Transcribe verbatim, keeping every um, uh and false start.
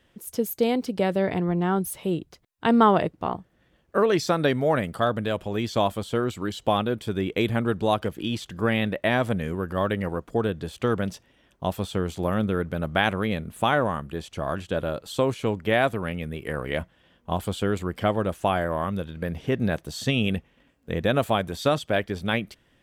It's to stand together and renounce hate. I'm Mawa Iqbal. Early Sunday morning, Carbondale police officers responded to the eight hundred block of East Grand Avenue regarding a reported disturbance. Officers learned there had been a battery and firearm discharged at a social gathering in the area. Officers recovered a firearm that had been hidden at the scene. They identified the suspect as nineteen.